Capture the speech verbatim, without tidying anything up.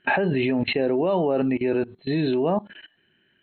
ḥedd yumk ar wa war negrent tzizwa.